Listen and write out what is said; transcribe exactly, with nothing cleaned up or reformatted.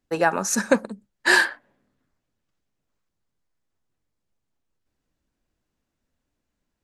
digamos.